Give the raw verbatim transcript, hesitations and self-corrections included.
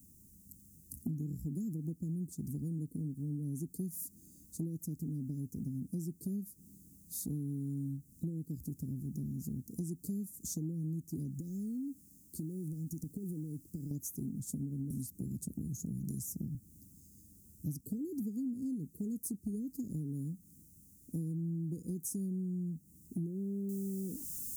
דרך אגב, הרבה פעמים כשדברים לא קוראים, אומרים, איזה כיף שלא יצאתי מהבית עדיין, איזה כיף שלא לקחתי את העבודה הזאת, איזה כיף שלא עניתי עדיין, כי לא הבנתי את הכל ולא התפרצתי, מה שאומרים לא מספרת שלא של עד עשר. אז כל הדברים האלה, כל הציפיות האלה, הם בעצם לא...